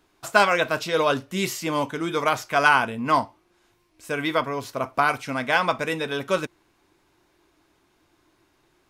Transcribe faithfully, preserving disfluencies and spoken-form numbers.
Bastava il grattacielo altissimo che lui dovrà scalare, no. Serviva proprio strapparci una gamba per rendere le cose